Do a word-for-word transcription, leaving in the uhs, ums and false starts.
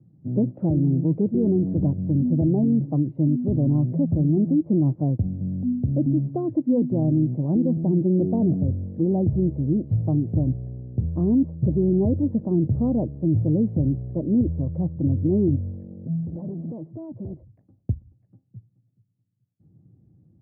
This training will give you an introduction to the main functions within our cooking and eating offers. It's the start of your journey to understanding the benefits relating to each function and to being able to find products and solutions that meet your customers' needs. Ready to get started?